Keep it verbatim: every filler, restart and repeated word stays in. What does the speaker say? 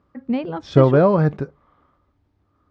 Het Nederlandse Zowel het...